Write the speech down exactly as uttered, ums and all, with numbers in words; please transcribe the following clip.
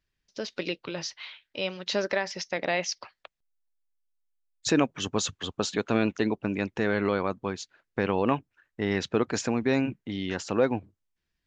estas películas. Eh, muchas gracias, te agradezco. Sí, no, por supuesto, por supuesto. Yo también tengo pendiente ver lo de Bad Boys, pero no, eh, espero que esté muy bien y hasta luego.